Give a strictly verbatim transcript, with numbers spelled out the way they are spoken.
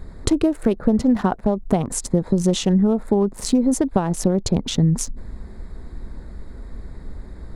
To give frequent and heartfelt thanks to the physician who affords you his advice or attentions.